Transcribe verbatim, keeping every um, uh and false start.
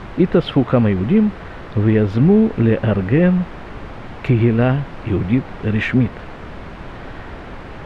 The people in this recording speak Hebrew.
התאספו כמה יהודים ויזמו לארגן קהילה יהודית רשמית.